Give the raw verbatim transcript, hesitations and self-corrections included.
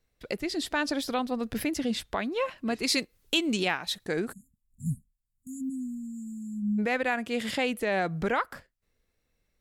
Het is een Spaans restaurant, want het bevindt zich in Spanje. Maar het is een Indiase keuken. We hebben daar een keer gegeten brak.